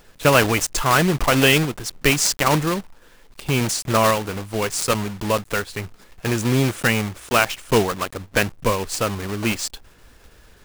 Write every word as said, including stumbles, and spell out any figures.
Shall I waste time in parleying with this base scoundrel?" Kane snarled in a voice suddenly bloodthirsty, and his lean frame flashed forward like a bent bow suddenly released.